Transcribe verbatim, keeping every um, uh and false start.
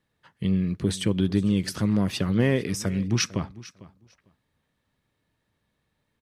une posture de déni extrêmement affirmée et ça ne bouge pas.